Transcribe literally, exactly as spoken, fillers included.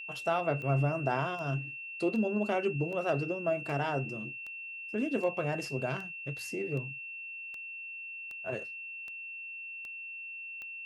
tal, vai, vai, vai andar. Todo mundo no cara de bunda, sabe? Todo mundo mal encarado. Falei, gente, eu vou apanhar nesse lugar? Não é possível. Aí,